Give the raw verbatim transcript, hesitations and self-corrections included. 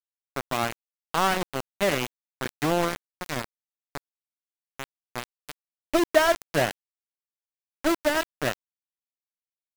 sacrifice I will pay for your sin. Who does that? Who does that?